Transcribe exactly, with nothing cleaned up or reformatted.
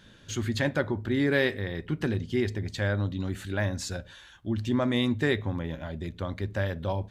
Sufficiente a coprire eh, tutte le richieste che c'erano di noi freelance ultimamente, come hai detto anche te, dopo